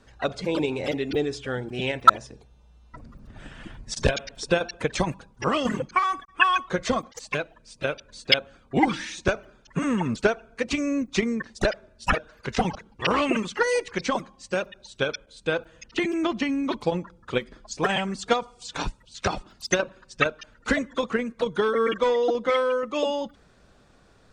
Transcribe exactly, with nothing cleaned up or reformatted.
obtaining and administering the antacid. Step, step, ka-chunk, vroom, honk, honk, ka-chunk, step, step, step, whoosh, step, hmm, step, ka-ching, ching, step, step, ka-chunk, vroom, screech, ka-chunk, step, step, step, jingle, jingle, clunk, click, slam, scuff, scuff, scuff, step, step, crinkle, crinkle, gurgle, gurgle.